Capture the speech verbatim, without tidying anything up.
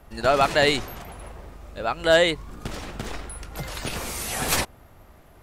Gì đó, bắn đi. Để bắn đi.